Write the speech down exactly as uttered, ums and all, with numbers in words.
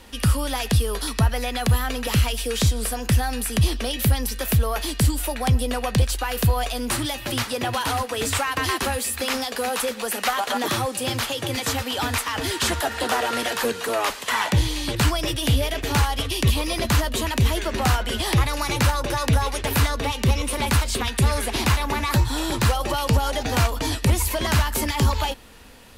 Cool like you, wobbling around in your high heel shoes. I'm clumsy, made friends with the floor. Two for one, you know a bitch by four. And two left feet, you know I always drop. First thing a girl did was a bop, and the whole damn cake and the cherry on top. Shook up the bottom, made a good girl pop. You ain't even here to party, Ken in the club tryna pipe a Barbie. I don't wanna go, go, go with the flow back then until I touch my toes. I don't wanna roll, roll, roll the boat. Wrist full of rocks and I hope I